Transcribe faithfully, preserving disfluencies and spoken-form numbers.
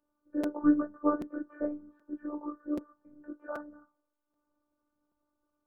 The agreement wanted to change the geography of Indochina.